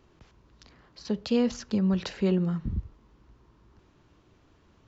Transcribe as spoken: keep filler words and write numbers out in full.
сутеевские мультфильмы